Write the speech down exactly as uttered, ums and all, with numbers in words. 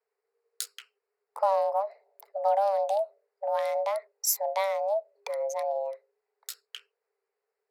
Congo, Burundi, Rwanda, Sudani, Tanzania.